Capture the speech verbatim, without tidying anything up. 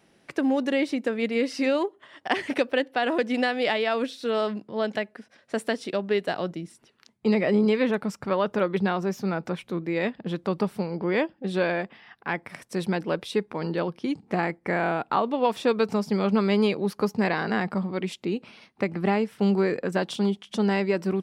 Kto múdrejší to vyriešil ako pred pár hodinami a ja už len tak sa stačí obliecť a odísť. Inak ani nevieš, ako skvelé to robíš. Naozaj sú na to štúdie, že toto funguje, že ak chceš mať lepšie pondelky, tak alebo vo všeobecnosti možno menej úzkostné rána, ako hovoríš ty, tak vraj funguje začleniť čo najviac